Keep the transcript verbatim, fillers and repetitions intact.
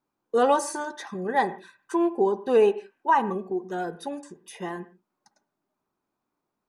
俄罗斯承认中国对外蒙古的宗主权。